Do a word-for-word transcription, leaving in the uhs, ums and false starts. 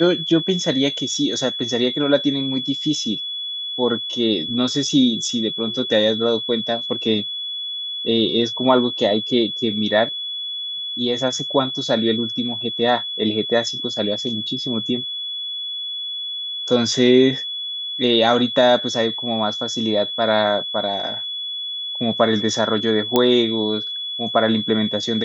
Yo, yo pensaría que sí, o sea, pensaría que no la tienen muy difícil, porque no sé si, si de pronto te hayas dado cuenta, porque eh, es como algo que hay que, que mirar, y es hace cuánto salió el último G T A. El G T A cinco salió hace muchísimo tiempo. Entonces, eh, ahorita pues hay como más facilidad para, para, como para el desarrollo de juegos, como para la implementación